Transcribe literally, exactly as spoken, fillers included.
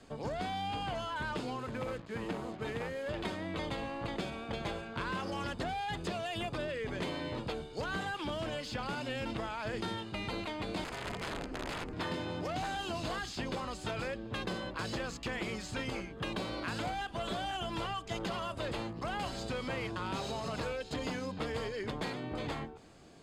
Oh, I wanna do it to you, baby. I wanna do it to you, baby, while the moon is shining bright. Well, why she wanna sell it, I just can't see. I love a little monkey coffee, belongs to me. I wanna do it to you, baby.